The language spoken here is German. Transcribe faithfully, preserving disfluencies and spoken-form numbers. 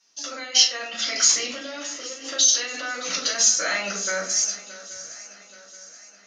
Im Bereich werden flexible, höhenverstellbare Podeste eingesetzt.